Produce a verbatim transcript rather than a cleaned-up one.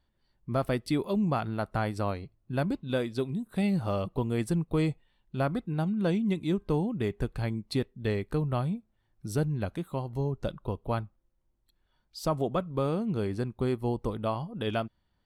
Và phải chịu ông bạn là tài giỏi, là biết lợi dụng những khe hở của người dân quê, là biết nắm lấy những yếu tố để thực hành triệt để câu nói dân là cái kho vô tận của quan. Sau vụ bắt bớ người dân quê vô tội đó để làm